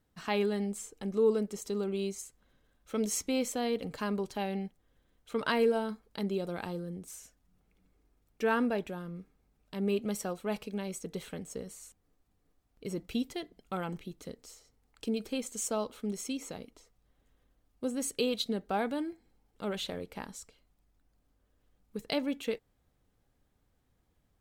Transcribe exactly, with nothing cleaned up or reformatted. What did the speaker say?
Highlands and Lowland distilleries, from the Speyside and Campbelltown, from Islay and the other islands. Dram by dram, I made myself recognise the differences. Is it peated or unpeated? Can you taste the salt from the seaside? Was this aged in a bourbon or a sherry cask? With every trip,